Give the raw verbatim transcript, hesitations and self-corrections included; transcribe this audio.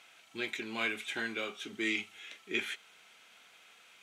Lincoln might have turned out to be if